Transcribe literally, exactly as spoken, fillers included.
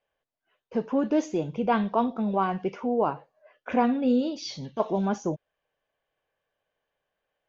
เธอพูดด้วยเสียงที่ดังก้องกังวานไปทั่ว ครั้งนี้ฉันตกลงมาสูง